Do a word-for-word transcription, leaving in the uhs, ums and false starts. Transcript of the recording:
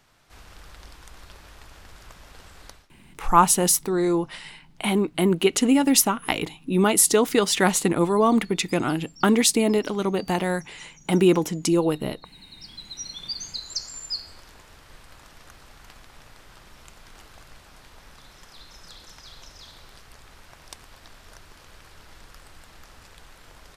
process through and, and get to the other side. You might still feel stressed and overwhelmed, but you're going to understand it a little bit better and be able to deal with it.